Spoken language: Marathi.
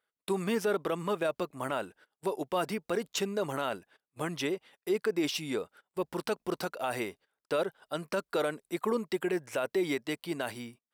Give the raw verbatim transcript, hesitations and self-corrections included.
तुम्ही जर ब्रह्मव्यापक म्हणाल व उपाधी परिच्छिन्न म्हणाल, म्हणजे एकदेशीय व पृथक पृथक आहे, तर अंतःकरण इकडून तिकडे जाते येते की नाही?